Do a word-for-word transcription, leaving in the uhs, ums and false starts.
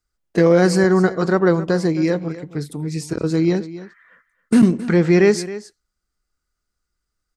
Te voy a hacer una otra pregunta seguida porque pues tú me hiciste dos seguidas. ¿Prefieres